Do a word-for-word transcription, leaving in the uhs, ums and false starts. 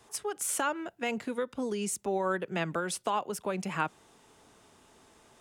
That's what some Vancouver Police Board members thought was going to happen.